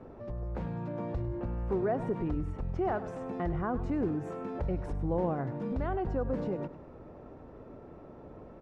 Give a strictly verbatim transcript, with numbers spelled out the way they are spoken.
For recipes, tips, and how-tos, explore Manitoba Chicken.